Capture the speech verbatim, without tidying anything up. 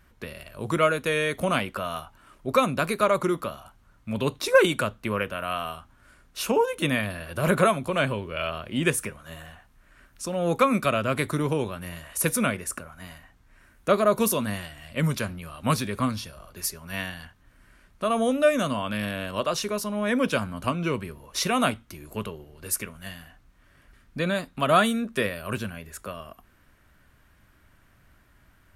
って送られてこないか、おかんだけから来るか、もうどっちがいいかって言われたら、正直ね、誰からも来ない方がいいですけどね。そのおかんからだけ来る方がね、切ないですからね。だからこそね、M ちゃんにはマジで感謝ですよね。ただ問題なのはね、私がその M ちゃんの誕生日を知らないっていうことですけどね。でね、まあ ライン ってあるじゃないですか。